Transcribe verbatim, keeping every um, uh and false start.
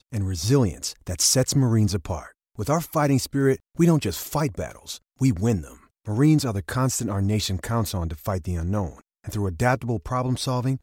and resilience that sets Marines apart. With our fighting spirit, we don't just fight battles, we win them. Marines are the constant our nation counts on to fight the unknown. And through adaptable problem solving,